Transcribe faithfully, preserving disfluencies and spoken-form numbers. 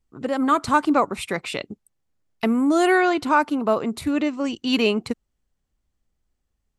but I'm not talking about restriction. I'm literally talking about intuitively eating to